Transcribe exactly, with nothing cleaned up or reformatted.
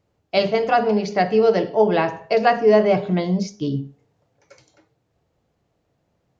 El centro administrativo del óblast es la ciudad de Jmelnitski.